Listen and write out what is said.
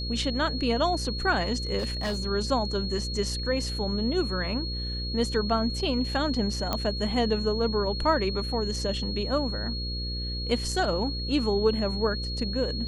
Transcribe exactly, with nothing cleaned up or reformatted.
We should not be at all surprised if, as the result of this disgraceful maneuvering, Mister Bonteen found himself at the head of the Liberal Party before the session be over. If so, evil would have worked to good.